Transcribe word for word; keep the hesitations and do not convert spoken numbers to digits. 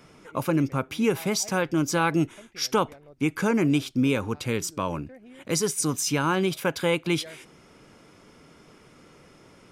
auf einem Papier festhalten und sagen, stopp, wir können nicht mehr Hotels bauen. Es ist sozial nicht verträglich,